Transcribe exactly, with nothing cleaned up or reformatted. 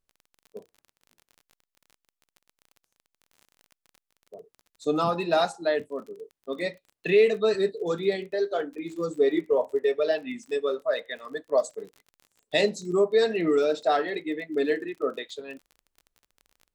So now the last slide for today. Okay, trade with Oriental countries was very profitable and reasonable for economic prosperity. Hence, European rulers started giving military protection and